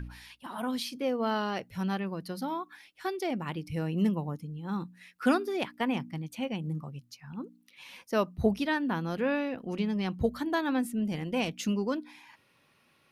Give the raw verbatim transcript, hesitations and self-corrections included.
여러 시대와 변화를 거쳐서 현재의 말이 되어 있는 거거든요. 그런 데서 약간의, 약간의 차이가 있는 거겠죠. 그래서 복이란 단어를 우리는 그냥 복 한 단어만 쓰면 되는데 중국은